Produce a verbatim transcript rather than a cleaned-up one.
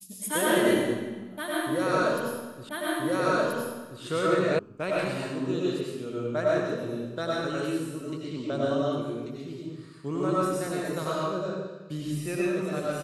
Sen de ben ya ya şöyle ben kişisizliği eleştiriyorum. Ben de ben hayırsızlık tekiyim. Ben anlamıyorum tekiyim. Bunlar sizden daha bilgisayarın mesela